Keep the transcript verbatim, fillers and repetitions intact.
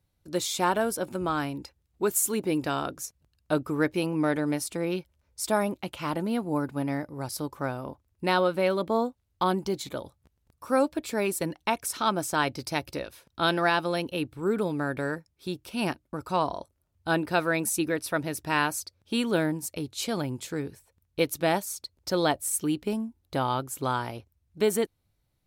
The Shadows of the Mind with Sleeping Dogs, a gripping murder mystery starring Academy Award winner Russell Crowe. Now available on digital. Crowe portrays an ex-homicide detective unraveling a brutal murder he can't recall. Uncovering secrets from his past, he learns a chilling truth. It's best to let sleeping dogs lie. Visit